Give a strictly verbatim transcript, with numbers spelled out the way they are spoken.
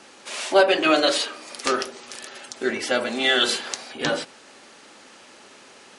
Well, I've been doing this for thirty-seven years, yes.